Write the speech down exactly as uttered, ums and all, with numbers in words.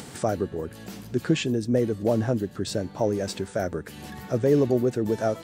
Fiberboard. The cushion is made of one hundred percent polyester fabric. Available with or without